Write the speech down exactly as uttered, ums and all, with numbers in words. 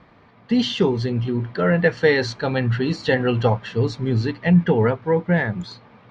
These shows include current affairs commentaries, general talk shows, music, and Torah programs.